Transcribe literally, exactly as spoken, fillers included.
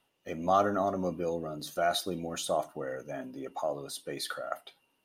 A modern automobile runs vastly more software than the Apollo spacecraft.